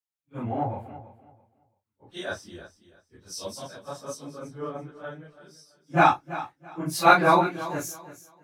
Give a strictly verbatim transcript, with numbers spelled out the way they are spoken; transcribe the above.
Le Mans. Okay, Assi, Assi, Assi. Gibt es sonst noch etwas, was du unseren Hörern mitteilen möchtest? Ja, und zwar glaube ich, dass